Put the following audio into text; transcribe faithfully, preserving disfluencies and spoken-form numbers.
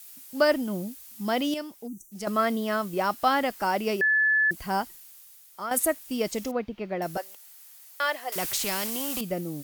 ಅಕ್ಬರ್ನು ಮರಿಯಂ-ಉಜ್-ಜಮಾನಿಯ ವ್ಯಾಪಾರ ಕಾರ್ಯಯಂಥ ಆಸಕ್ತಿಯ ಚಟುವಟಿಕೆಗಳ ಬಗ್ಗೆ ಗಮನಾರ್ಹ ಲಕ್ಷ್ಯ ನೀಡಿದನು.